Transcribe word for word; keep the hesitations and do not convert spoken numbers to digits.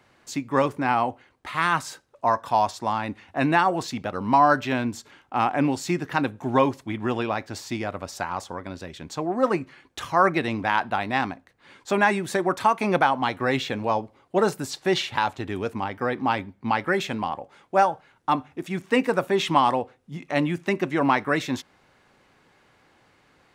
See growth now pass our cost line, and now we'll see better margins, uh, and we'll see the kind of growth we'd really like to see out of a SaaS organization. So we're really targeting that dynamic. So now you say, we're talking about migration. Well, what does this fish have to do with migra my migration model? Well, um, if you think of the fish model you, and you think of your migrations,